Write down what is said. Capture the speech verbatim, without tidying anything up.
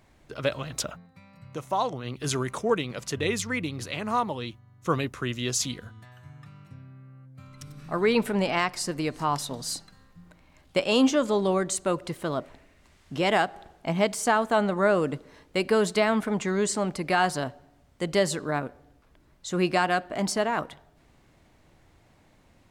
of Atlanta. The following is a recording of today's readings and homily from a previous year. A reading from the Acts of the Apostles. The angel of the Lord spoke to Philip, "Get up and head south on the road that goes down from Jerusalem to Gaza, the desert route." So he got up and set out.